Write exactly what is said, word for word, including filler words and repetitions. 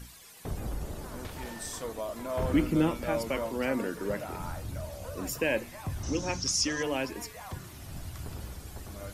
No, we no, cannot no, pass no, by no, parameter directly. Die, no. Instead, we'll have to serialize its